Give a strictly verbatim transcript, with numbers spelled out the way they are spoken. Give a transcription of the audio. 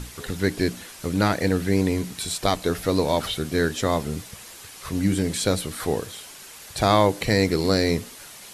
were convicted of not intervening to stop their fellow officer Derek Chauvin from using excessive force. Tao, Kang, and Lane